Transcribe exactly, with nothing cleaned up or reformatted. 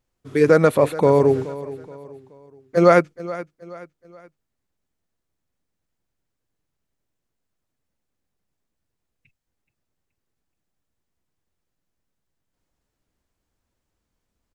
بيتأنى في افكاره. الواحد